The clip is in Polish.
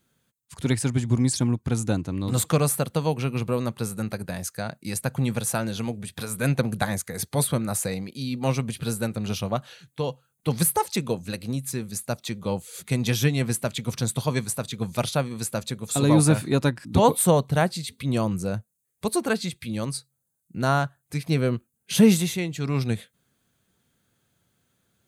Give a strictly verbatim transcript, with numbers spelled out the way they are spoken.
w której chcesz być burmistrzem lub prezydentem. No, no skoro startował Grzegorz Braun na prezydenta Gdańska i jest tak uniwersalny, że mógł być prezydentem Gdańska, jest posłem na Sejm i może być prezydentem Rzeszowa, to, to wystawcie go w Legnicy, wystawcie go w Kędzierzynie, wystawcie go w Częstochowie, wystawcie go w Warszawie, wystawcie go w Suwałkach. Ale Józef, ja tak... Po co tracić pieniądze? Po co tracić pieniądz na tych, nie wiem, sześćdziesięciu różnych